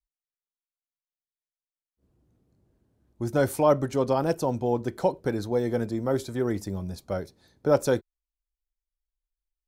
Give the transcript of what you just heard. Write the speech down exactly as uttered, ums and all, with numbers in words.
With no flybridge or dinette on board, the cockpit is where you're going to do most of your eating on this boat, but that's okay.